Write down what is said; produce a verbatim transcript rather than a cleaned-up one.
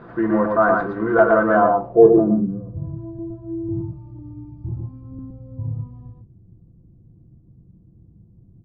three more times. So we do that right now, four times.